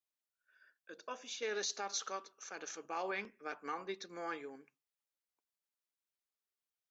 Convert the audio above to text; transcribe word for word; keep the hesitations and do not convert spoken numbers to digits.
It offisjele startskot foar de ferbouwing waard moandeitemoarn jûn.